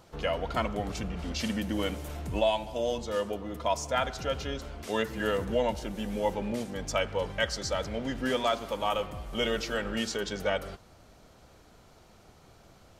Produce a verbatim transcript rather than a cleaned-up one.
Yeah, what kind of warm-up should you do? Should you be doing long holds or what we would call static stretches? Or if your warm-up should be more of a movement type of exercise? And what we've realized with a lot of literature and research is that